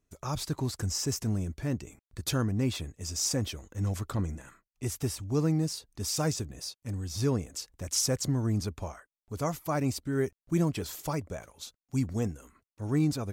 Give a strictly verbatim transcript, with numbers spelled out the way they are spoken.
The obstacles consistently impending, determination is essential in overcoming them. It's this willingness, decisiveness, and resilience that sets Marines apart. With our fighting spirit, we don't just fight battles, we win them. Marines are the